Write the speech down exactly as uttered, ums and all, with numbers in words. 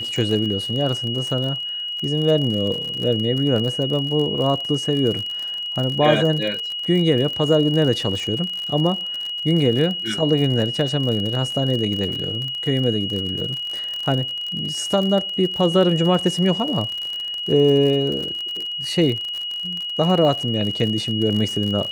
çözebiliyorsun. Yarısında sana izin vermiyor, vermeyebiliyor. Mesela ben bu rahatlığı seviyorum. Hani bazen evet, evet. gün geliyor, pazar günleri de çalışıyorum ama gün geliyor, evet. salı günleri, çarşamba günleri hastaneye de gidebiliyorum, köyüme de gidebiliyorum. Hani standart bir pazarım, cumartesim yok ama e, şey daha rahatım yani kendi işimi görmek istediğimde